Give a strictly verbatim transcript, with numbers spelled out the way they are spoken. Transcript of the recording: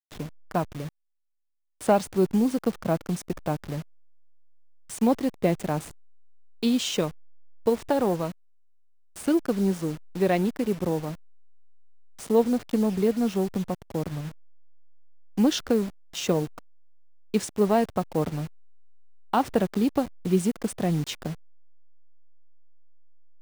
Капля. Царствует музыка в кратком спектакле. Смотрит пять раз. И еще. Полвторого. Ссылка внизу. Вероника Реброва. Словно в кино бледно-желтым попкорном. Мышкаю, щелк. И всплывает покорно. Автора клипа, визитка-страничка.